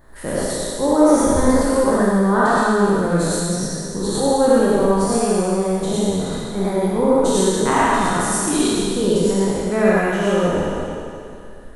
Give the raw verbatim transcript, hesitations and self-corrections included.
First, always a plentiful and large army of Romans was already at Montaigne on their agenda, and in order to act as sufficiently keen to make it very enjoyable.